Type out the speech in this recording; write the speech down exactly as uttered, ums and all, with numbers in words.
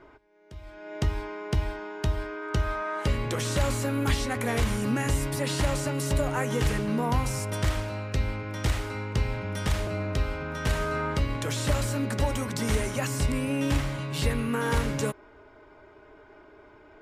Došel jsem až na krajní mez, přešel jsem sto a jeden most. Došel jsem k bodu, kdy je jasný, že mám do